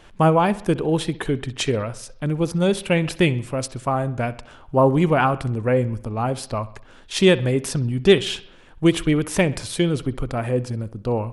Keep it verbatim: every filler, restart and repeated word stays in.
My wife did all she could to cheer us, and it was no strange thing for us to find that, while we were out in the rain with the livestock, she had made some new dish, which we would scent as soon as we put our heads in at the door.